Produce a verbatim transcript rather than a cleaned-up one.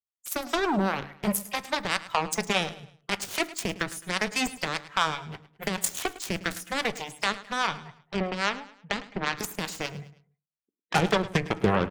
So learn more and schedule that call today at chip cheaper strategies dot com. That's chip cheaper strategies dot com. And now, back to our discussion. I don't think that there are